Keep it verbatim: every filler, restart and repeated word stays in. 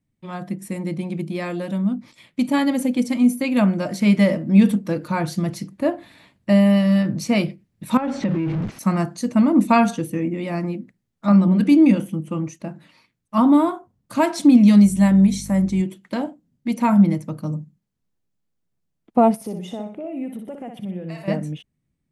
artık senin dediğin gibi diyarlara mı? Bir tane mesela geçen Instagram'da şeyde YouTube'da karşıma çıktı. Ee, şey Farsça bir sanatçı, tamam mı? Farsça söylüyor yani, anlamını bilmiyorsun sonuçta. Ama kaç milyon izlenmiş sence YouTube'da? Bir tahmin et bakalım. Farsça bir şarkı YouTube'da kaç milyon Evet. izlenmiş?